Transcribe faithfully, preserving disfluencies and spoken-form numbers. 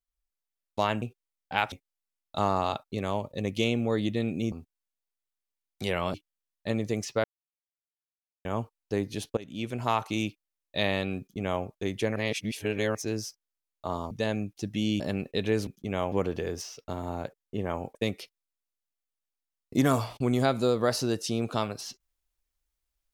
line after, uh, you know, in a game where you didn't need, you know, anything special. You know, they just played even hockey, and you know they generated errances. Um, them to be, and it is, you know, what it is. Uh, you know, I think, you know, when you have the rest of the team comments,